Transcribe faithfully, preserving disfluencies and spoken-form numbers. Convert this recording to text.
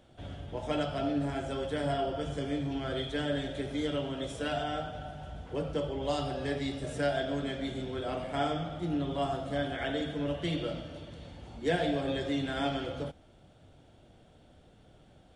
وخلق منها زوجها وبث منهما رجالا كثيرا ونساء واتقوا الله الذي تساءلون به والأرحام إن الله كان عليكم رقيبا يا أيها الذين آمنوا اتقوا